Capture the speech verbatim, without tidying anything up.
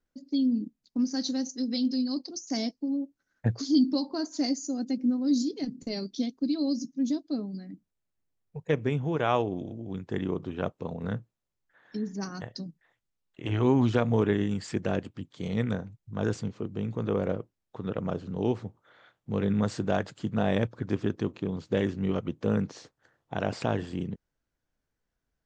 assim, como se ela estivesse vivendo em outro século, com pouco acesso à tecnologia até, o que é curioso para o Japão, né? Porque é bem rural o o interior do Japão, né? É. Exato. Eu já morei em cidade pequena, mas assim, foi bem quando eu era, quando eu era mais novo. Morei numa cidade que na época devia ter o quê? Uns dez mil habitantes, Araçagi, né?